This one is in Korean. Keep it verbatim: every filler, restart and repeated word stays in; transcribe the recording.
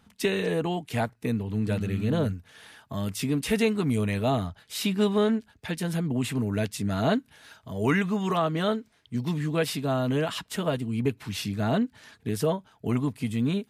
국제로 계약된 노동자들에게는 음. 어, 지금 최저임금위원회가 시급은 팔천삼백오십 원 올랐지만 어, 월급으로 하면 유급 휴가 시간을 합쳐가지고 이백구 시간 그래서 월급 기준이